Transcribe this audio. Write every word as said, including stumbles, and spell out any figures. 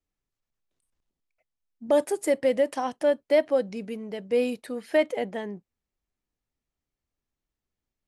Batıtepe'de tahta depo dibinde beytufet eden